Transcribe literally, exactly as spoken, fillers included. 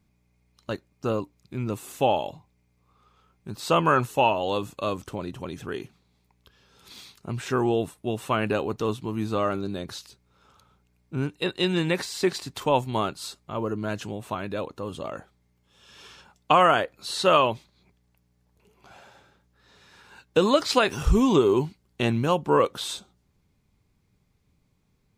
like the in the fall, in summer and fall of, of twenty twenty-three. I'm sure we'll we'll find out what those movies are in the next in, in the next six to twelve months. I would imagine we'll find out what those are. All right, so it looks like Hulu and Mel Brooks